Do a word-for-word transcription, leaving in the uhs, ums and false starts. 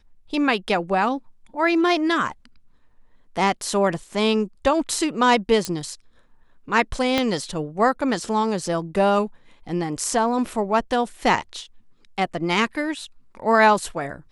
He might get well, or he might not. That sort of thing don't suit my business. My plan is to work 'em as long as they'll go, and then sell 'em for what they'll fetch, at the knackers or elsewhere.